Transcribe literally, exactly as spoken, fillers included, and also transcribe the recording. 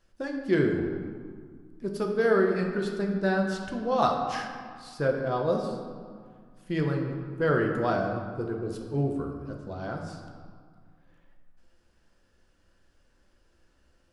Thank you. It's a very interesting dance to watch, said Alice, feeling very glad that it was over at last.